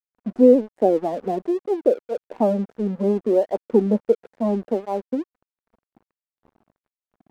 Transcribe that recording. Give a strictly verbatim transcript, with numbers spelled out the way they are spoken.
do so right now. Do you think that, that Tarantino will be a, a prolific time for writing?